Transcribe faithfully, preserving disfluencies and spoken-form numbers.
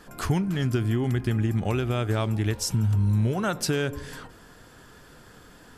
Kundeninterview mit dem lieben Oliver. Wir haben die letzten Monate